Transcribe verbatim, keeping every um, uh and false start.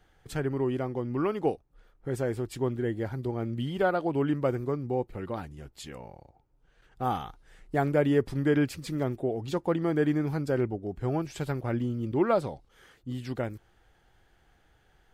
차림으로 일한 건 물론이고 회사에서 직원들에게 한동안 미이라라고 놀림받은 건 뭐 별거 아니었지요. 아, 양다리에 붕대를 칭칭 감고 어기적거리며 내리는 환자를 보고 병원 주차장 관리인이 놀라서 이 주간